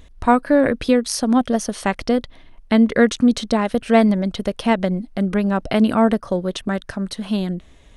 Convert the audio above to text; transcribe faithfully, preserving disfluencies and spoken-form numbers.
Parker appeared somewhat less affected and urged me to dive at random into the cabin and bring up any article which might come to hand.